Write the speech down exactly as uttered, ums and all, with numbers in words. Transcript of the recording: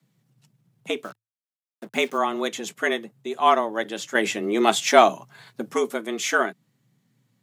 paper. The paper on which is printed the auto registration you must show, the proof of insurance,